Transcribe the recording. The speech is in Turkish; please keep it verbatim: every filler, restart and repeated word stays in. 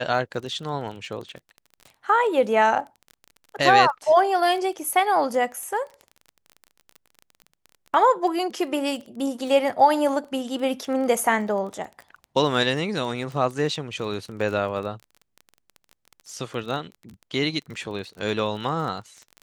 arkadaşın olmamış olacak. Hayır ya. Tamam, Evet. on yıl önceki sen olacaksın. Ama bugünkü bilgilerin on yıllık bilgi birikiminin de sende olacak. Oğlum öyle ne güzel, on yıl fazla yaşamış oluyorsun bedavadan. Sıfırdan geri gitmiş oluyorsun. Öyle olmaz.